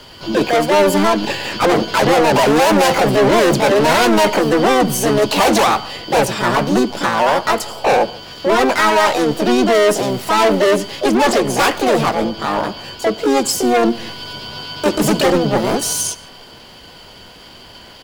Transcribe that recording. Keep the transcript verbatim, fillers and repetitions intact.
Because those had, I don't, I don't know about your neck of the woods, but in our neck of the woods in the Ikeja, there's hardly power at all. One hour in three days, in five days, is not exactly having power. So P H C N, is it getting worse?